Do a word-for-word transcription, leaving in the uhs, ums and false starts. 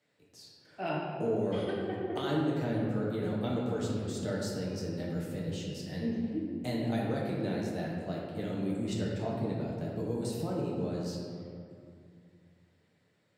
Uh. Or I'm the kind of per you know, I'm a person who starts things and never finishes, and Mhm. and I recognize that, like, you know, and we we start talking about that, but what was funny was